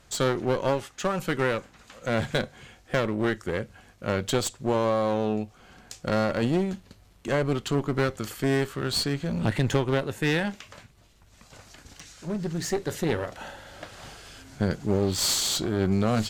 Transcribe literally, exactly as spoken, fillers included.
So, well, I'll try and figure out uh, how to work that. Uh, just while, uh, are you able to talk about the fair for a second? I can talk about the fair. When did we set the fair up? It was in nineteen